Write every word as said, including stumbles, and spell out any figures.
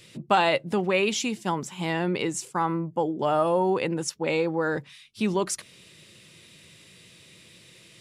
But the way she films him is from below in this way where he looks